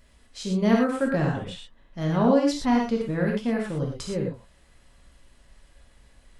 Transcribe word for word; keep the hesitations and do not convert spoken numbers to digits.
She never forgot it, and always packed it very carefully, too.